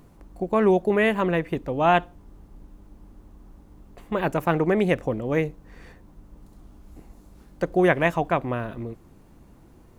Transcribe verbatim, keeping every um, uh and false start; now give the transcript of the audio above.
กูก็รู้กูไม่ได้ทำอะไรผิดแต่ว่ามันอาจจะฟังดูไม่มีเหตุผลนะเว้ยแต่กูอยากได้เขากลับมามึง